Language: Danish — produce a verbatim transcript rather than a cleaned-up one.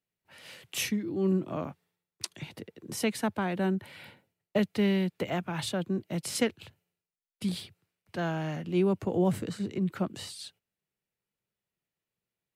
tyven og sexarbejderen, at øh, det er bare sådan, at selv de, der lever på overførselsindkomst,